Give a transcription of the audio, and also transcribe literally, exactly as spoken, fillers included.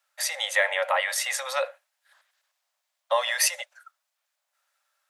游戏你讲你有打游戏是不是？然后游戏你